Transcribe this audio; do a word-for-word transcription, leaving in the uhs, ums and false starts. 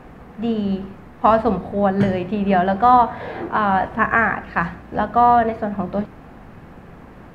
ดีพอสมควรเลยทีเดียวแล้วก็สะอาดค่ะแล้วก็ในส่วนของตัว